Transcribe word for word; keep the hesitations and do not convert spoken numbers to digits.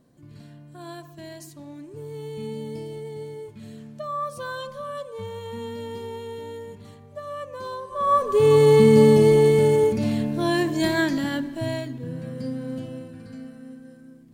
a fait son nid dans un grenier de Normandie. Reviens la belle.